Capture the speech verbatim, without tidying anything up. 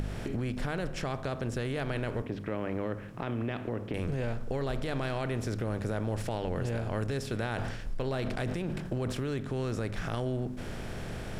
we kind of chalk up and say, yeah, my network is growing, or I'm networking, yeah. or like, yeah, my audience is growing because I have more followers, yeah. now, or this or that. But like, I think what's really cool is like how